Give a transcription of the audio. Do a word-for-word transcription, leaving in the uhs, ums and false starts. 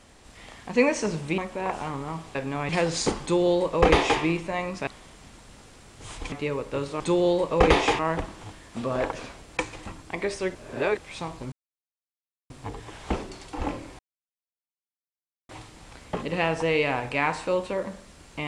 I think this is V like that. I don't know. I have no idea. It has dual O H V things. I have no idea what those are. Dual O H V are, but I guess they're good for something. It has a uh, gas filter.